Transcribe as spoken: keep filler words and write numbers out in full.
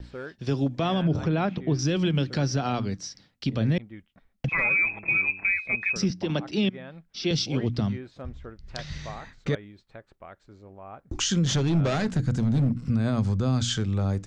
ורובם המוחלט עוזב למרכז הארץ, כי בנגב סיסטם מתאים שישאיר אותם. כשנשארים בהייטק, אתם יודעים, תנאי העבודה של ההייטק